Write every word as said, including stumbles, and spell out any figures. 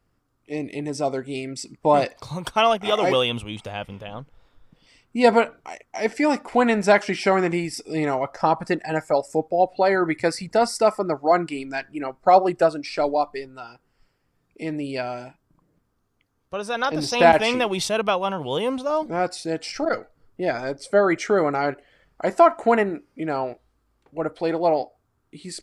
in, in his other games, but kind of like the other I, Williams we used to have in town. Yeah, but I, I feel like Quinnen's actually showing that he's, you know, a competent N F L football player because he does stuff in the run game that, you know, probably doesn't show up in the in the uh But is that not the, the same thing sheet. that we said about Leonard Williams though? That's it's true. Yeah, it's very true, and I I thought Quinnen, you know, would have played a little he's